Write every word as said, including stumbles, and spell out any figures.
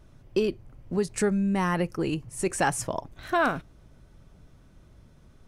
it was dramatically successful. Huh.